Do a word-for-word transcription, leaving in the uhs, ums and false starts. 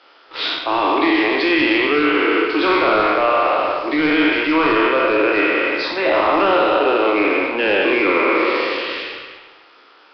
아, 우리 경제 이유를 부정당한다. 우리가 이런 비디오와 연관되는 상당히 암울한 그런 분위기가